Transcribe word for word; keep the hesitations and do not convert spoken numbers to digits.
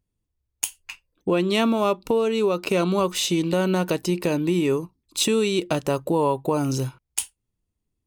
Wanyama wa pori wakiamua kushindana katika mbio, chui atakuwa wa kwanza.